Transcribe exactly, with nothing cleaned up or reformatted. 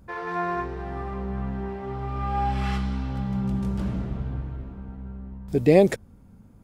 The Dan